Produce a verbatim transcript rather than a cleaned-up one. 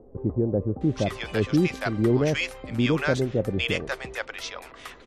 Posición da Xustiza, o xuíz enviou directamente a prisión.